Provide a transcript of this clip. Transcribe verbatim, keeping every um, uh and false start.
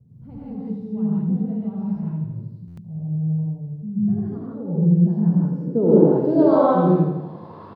太故事之外，你会再抓下一个。哦，嗯，但是韩国我觉得想想是对我来说，真的吗？